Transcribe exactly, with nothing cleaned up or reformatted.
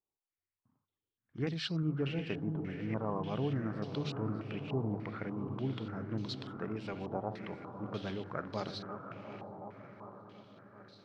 Я решил не держать обиду на генерала Воронина за то, что он запретил мне похоронить Бульбу на одном из пустырей завода «Росток», неподалеку от Барсука.